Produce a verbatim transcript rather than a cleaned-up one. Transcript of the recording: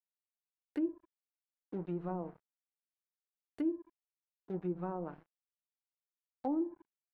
Ты убивал. Ты убивала. Он